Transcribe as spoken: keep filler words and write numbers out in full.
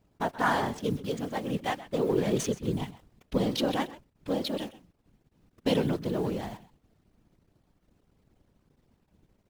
patadas y empiezas a gritar, te voy a disciplinar. Puedes llorar, puedes llorar, pero no te lo voy a dar.